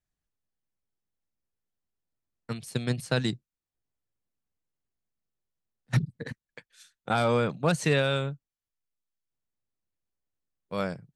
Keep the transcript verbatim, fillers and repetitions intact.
Un msemen salé. Ah ouais, moi c'est euh... ouais.